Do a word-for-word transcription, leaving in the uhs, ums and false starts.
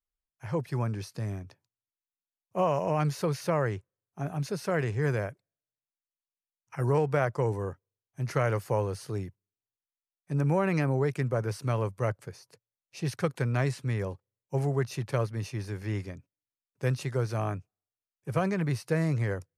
I hope you understand." Oh, oh, I'm so sorry. I- I'm so sorry to hear that." I roll back over and try to fall asleep. In the morning, I'm awakened by the smell of breakfast. She's cooked a nice meal, over which she tells me she's a vegan. Then she goes on, "If I'm going to be staying here,